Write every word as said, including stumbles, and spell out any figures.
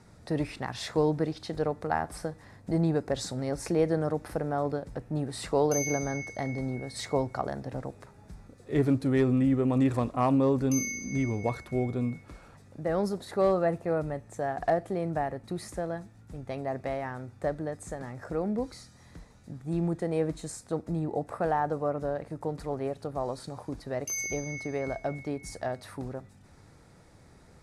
terug naar schoolberichtje erop plaatsen, de nieuwe personeelsleden erop vermelden, het nieuwe schoolreglement en de nieuwe schoolkalender erop. Eventueel nieuwe manier van aanmelden, nieuwe wachtwoorden. Bij ons op school werken we met uh, uitleenbare toestellen. Ik denk daarbij aan tablets en aan Chromebooks. Die moeten eventjes opnieuw opgeladen worden, gecontroleerd of alles nog goed werkt, eventuele updates uitvoeren.